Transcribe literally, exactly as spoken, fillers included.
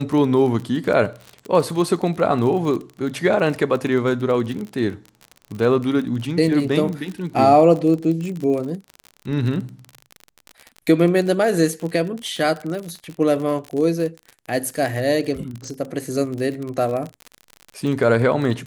comprou novo aqui, cara, ó, se você comprar novo, eu te garanto que a bateria vai durar o dia inteiro. O dela dura o dia Entendi. inteiro bem, então, bem tranquilo. A aula dura tudo de boa, né? Uhum. Porque o meu medo é mais esse, porque é muito chato, né? Você, tipo, levar uma coisa, aí descarrega, você tá precisando dele, não tá lá. Sim, cara, realmente.